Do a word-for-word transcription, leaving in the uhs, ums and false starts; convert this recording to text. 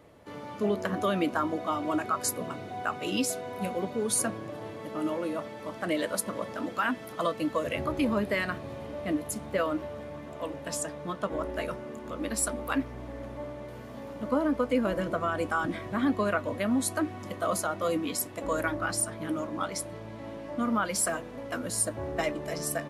tullut tähän toimintaan mukaan vuonna kaksituhattaviisi joulukuussa. Ja olen ollut jo kohta neljätoista vuotta mukana. Aloitin koirien kotihoitajana ja nyt sitten olen ollut tässä monta vuotta jo toiminnassa mukana. No, koiran kotihoitajalta vaaditaan vähän koirakokemusta, että osaa toimia sitten koiran kanssa ihan normaalisti. normaalissa tämmöisessä päivittäisessä